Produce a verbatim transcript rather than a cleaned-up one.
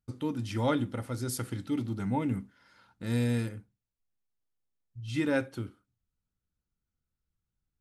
toda de óleo para fazer essa fritura do demônio, é direto.